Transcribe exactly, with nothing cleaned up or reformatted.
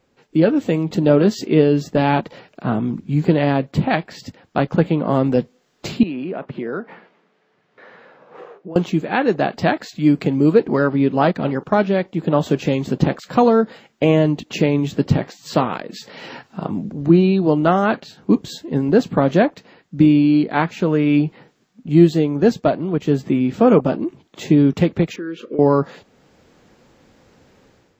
The other thing to notice is that um, you can add text by clicking on the T up here. Once you've added that text, you can move it wherever you'd like on your project. You can also change the text color and change the text size. Um, we will not, oops, in this project, be actually using this button, which is the photo button, to take pictures or